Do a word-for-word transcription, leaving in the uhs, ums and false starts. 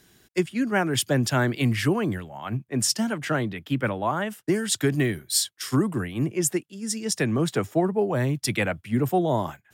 If you'd rather spend time enjoying your lawn instead of trying to keep it alive, there's good news. TruGreen is the easiest and most affordable way to get a beautiful lawn.